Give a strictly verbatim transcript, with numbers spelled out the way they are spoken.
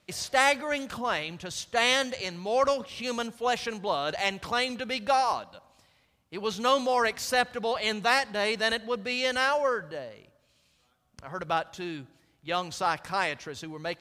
a staggering claim to stand in mortal human flesh and blood and claim to be God. It was no more acceptable in that day than it would be in our day. I heard about two young psychiatrists who were making